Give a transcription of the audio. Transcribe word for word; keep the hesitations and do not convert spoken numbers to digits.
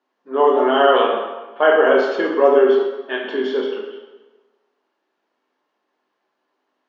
Northern Ireland. Piper has two brothers and two sisters.